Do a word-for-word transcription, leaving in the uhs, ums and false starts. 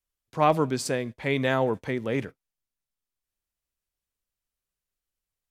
proverb is saying, pay now or pay later.